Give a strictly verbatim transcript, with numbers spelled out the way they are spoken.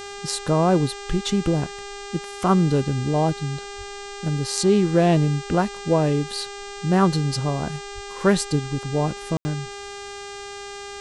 The sky was pitchy black, it thundered and lightened, and the sea ran in black waves, mountains high, crested with white foam.